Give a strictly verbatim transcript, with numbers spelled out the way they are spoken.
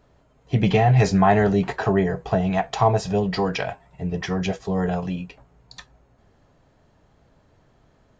He began his minor league career playing at Thomasville, Georgia in the Georgia-Florida League.